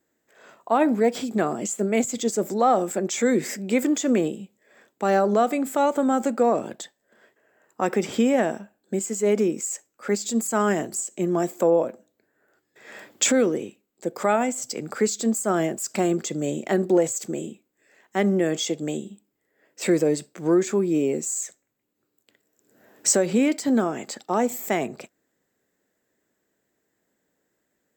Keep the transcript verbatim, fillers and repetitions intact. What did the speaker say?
I recognize the messages of love and truth given to me by our loving Father, Mother God. I could hear Missus Eddy's Christian Science in my thought. Truly, the Christ in Christian Science came to me and blessed me and nurtured me through those brutal years. So here tonight, I thank